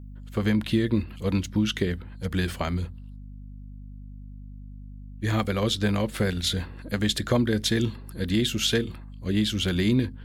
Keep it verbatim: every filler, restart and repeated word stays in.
for hvem kirken og dens budskab er blevet fremmed. Vi har vel også den opfattelse, at hvis det kom dertil, at Jesus selv og Jesus alene